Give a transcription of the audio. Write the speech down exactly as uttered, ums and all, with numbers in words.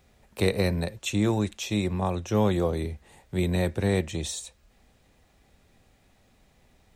ke en ĉiuj ĉi malĝojoj vi ne preĝis.